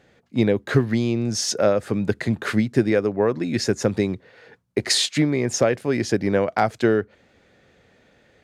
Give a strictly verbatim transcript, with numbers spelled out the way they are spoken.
you know, careens uh, from the concrete to the otherworldly. You said something extremely insightful. You said, you know, after